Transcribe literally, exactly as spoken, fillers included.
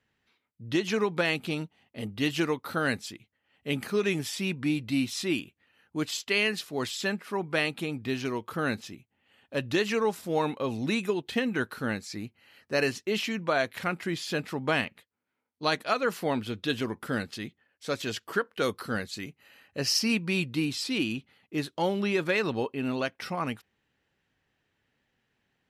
digital banking, and digital currency, including C B D C, which stands for Central Banking Digital Currency, a digital form of legal tender currency that is issued by a country's central bank. Like other forms of digital currency, such as cryptocurrency, a C B D C is only available in electronic form.